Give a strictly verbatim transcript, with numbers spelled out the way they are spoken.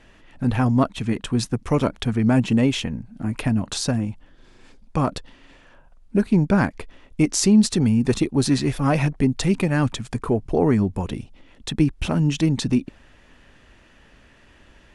and how much of it was the product of imagination I cannot say. But, looking back, it seems to me that it was as if I had been taken out of the corporeal body to be plunged into the